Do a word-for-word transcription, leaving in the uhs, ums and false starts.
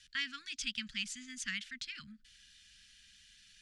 I've only taken places inside for two.